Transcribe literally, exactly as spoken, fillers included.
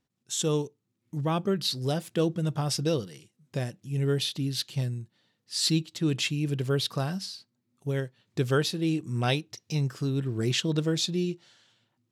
So Roberts left open the possibility that universities can seek to achieve a diverse class where diversity might include racial diversity